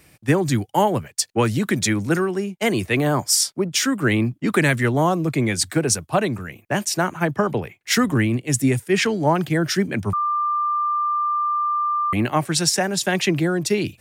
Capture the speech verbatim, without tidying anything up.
They'll do all of it, while you can do literally anything else. With TruGreen, you can have your lawn looking as good as a putting green. That's not hyperbole. TruGreen is the official lawn care treatment provider. Offers a satisfaction guarantee.